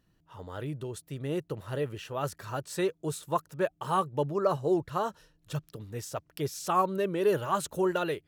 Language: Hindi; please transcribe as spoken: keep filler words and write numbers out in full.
हमारी दोस्ती में तुम्हारे विश्वासघात से उस वक्त मैं आग बबूला हो उठा जब तुमने सबके सामने मेरे राज़ खोल डाले।